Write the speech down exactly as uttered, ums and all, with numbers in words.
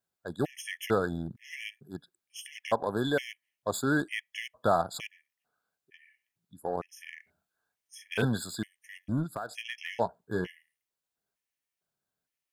regionsdirektør i et job og vælge at søge et job, der i forhold til administrativt faktisk lidt lavere.